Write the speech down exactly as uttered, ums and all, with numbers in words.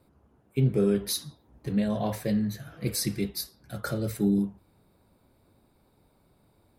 In birds, the male often exhibits a colorful